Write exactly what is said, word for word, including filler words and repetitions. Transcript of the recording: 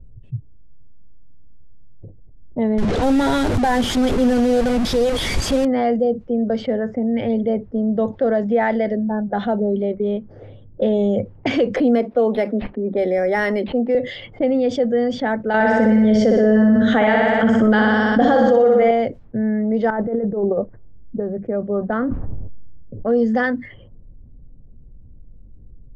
Evet ama ben şuna inanıyorum ki senin elde ettiğin başarı, senin elde ettiğin doktora diğerlerinden daha böyle bir e, kıymetli olacakmış gibi geliyor. Yani çünkü senin yaşadığın şartlar, senin yaşadığın hayat aslında daha zor ve mm, mücadele dolu gözüküyor buradan. O yüzden